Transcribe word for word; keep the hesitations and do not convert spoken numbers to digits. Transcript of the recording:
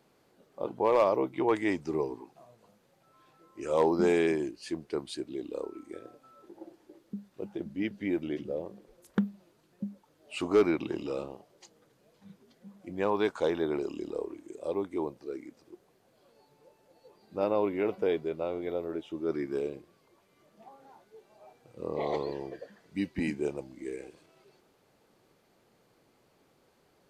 ಅವ್ರು ಬಹಳ ಆರೋಗ್ಯವಾಗೇ ಇದ್ರು. ಅವರು ಯಾವುದೇ ಸಿಂಪ್ಟಮ್ಸ್ ಇರಲಿಲ್ಲ ಅವರಿಗೆ. ಮತ್ತೆ ಬಿ ಪಿ ಇರಲಿಲ್ಲ, ಶುಗರ್ ಇರಲಿಲ್ಲ, ಇನ್ಯಾವುದೇ ಕಾಯಿಲೆಗಳಿರಲಿಲ್ಲ ಅವರಿಗೆ. ಆರೋಗ್ಯವಂತರಾಗಿದ್ರು. ನಾನು ಅವ್ರಿಗೆ ಹೇಳ್ತಾ ಇದ್ದೆ, ನಾವಿಗೆಲ್ಲ ನೋಡಿ ಶುಗರ್ ಇದೆ, ಬಿ ಪಿ ಇದೆ, ನಮಗೆ